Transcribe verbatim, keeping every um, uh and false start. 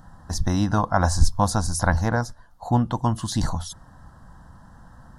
despedido a las esposas extranjeras junto con sus hijos.